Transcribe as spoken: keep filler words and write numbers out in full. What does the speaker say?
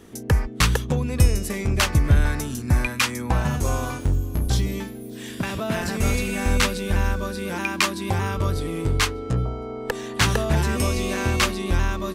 오늘은 생각이 많이 나네요. 아버지 아버지 아버지 아버지 아버지 아버지